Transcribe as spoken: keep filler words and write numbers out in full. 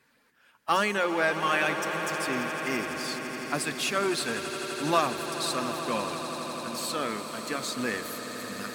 I know where my identity is, as a chosen, loved Son of God, and so I just live